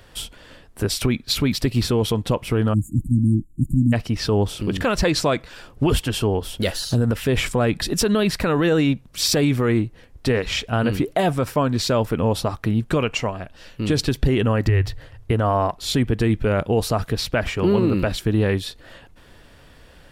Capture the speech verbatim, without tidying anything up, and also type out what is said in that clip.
The sweet, sweet sticky sauce on top's really nice. Eki sauce, mm. which kind of tastes like Worcester sauce. Yes. And then the fish flakes. It's a nice kind of really savoury dish. And mm. if you ever find yourself in Osaka, you've got to try it. Mm. Just as Pete and I did in our super duper Osaka special, mm. one of the best videos.